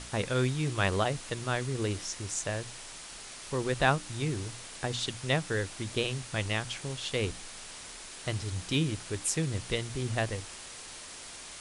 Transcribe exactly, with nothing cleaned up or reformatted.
"I owe you my life and my release," he said, "for without you I should never have regained my natural shape, and indeed would soon have been beheaded."